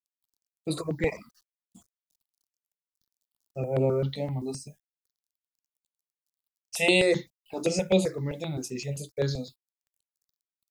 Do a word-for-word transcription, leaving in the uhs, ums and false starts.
Pues como que, a ver, a ver, ¿qué me mandaste? Sí, catorce pesos se convierte en seiscientos pesos.